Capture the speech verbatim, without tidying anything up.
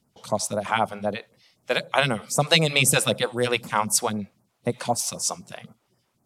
cost that I have, and that it, that it, I don't know, something in me says like it really counts when it costs us something.